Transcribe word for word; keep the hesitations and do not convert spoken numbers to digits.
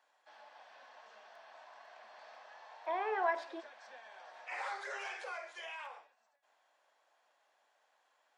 É, eu acho que...